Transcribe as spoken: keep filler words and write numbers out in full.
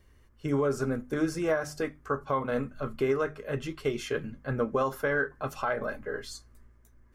He was an enthusiastic proponent of Gaelic education and the welfare of Highlanders.